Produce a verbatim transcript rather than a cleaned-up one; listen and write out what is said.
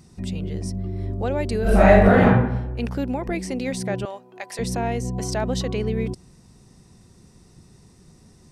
changes. What do I do if I have burnout? Include more breaks into your schedule, exercise, establish a daily routine.